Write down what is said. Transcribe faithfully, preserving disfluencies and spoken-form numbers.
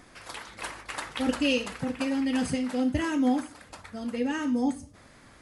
¿Por qué? Porque donde nos encontramos, donde vamos,